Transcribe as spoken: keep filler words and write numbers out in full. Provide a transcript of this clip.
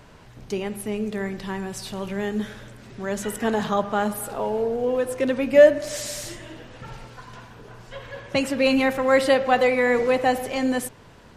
dancing during time as children. Marissa's going to help us. Oh, it's going to be good. Thanks for being here for worship, whether you're with us in the